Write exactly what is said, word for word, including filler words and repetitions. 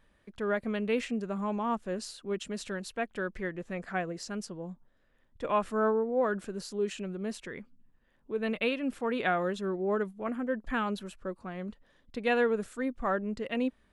A recommendation to the Home Office, which Mister Inspector appeared to think highly sensible, to offer a reward for the solution of the mystery. Within eight and forty hours, a reward of one hundred pounds was proclaimed, together with a free pardon to any